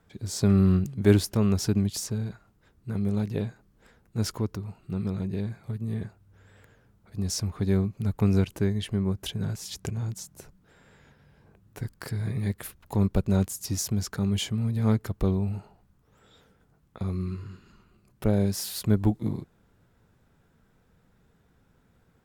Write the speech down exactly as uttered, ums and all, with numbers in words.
Já jsem vyrůstal na sedmičce, na Miladě, na squatu, na Miladě hodně. Hodně jsem chodil na koncerty, když mi bylo třináct, čtrnáct. Tak nějak kolem patnácti jsme s kámošem udělali kapelu. Um, právě jsme bu-